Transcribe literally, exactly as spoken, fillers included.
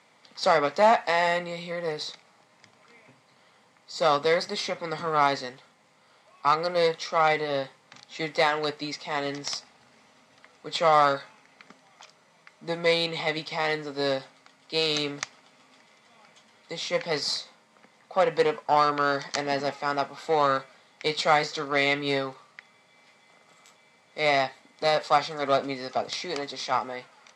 Sorry about that, and yeah, here it is. So, there's the ship on the horizon. I'm gonna try to shoot it down with these cannons, which are the main heavy cannons of the game. This ship has quite a bit of armor, and as I found out before, it tries to ram you. Yeah, that flashing red light means it's about to shoot, and it just shot me.